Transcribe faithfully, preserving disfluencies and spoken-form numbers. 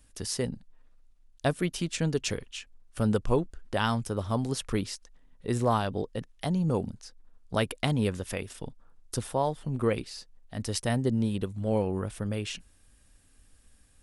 to sin. Every teacher in the church, from the Pope down to the humblest priest, is liable at any moment, like any of the faithful, to fall from grace and to stand in need of moral reformation.